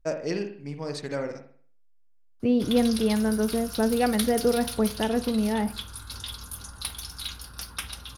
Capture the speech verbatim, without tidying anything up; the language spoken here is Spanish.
él mismo decir la verdad. Sí, y entiendo. Entonces, básicamente tu respuesta resumida es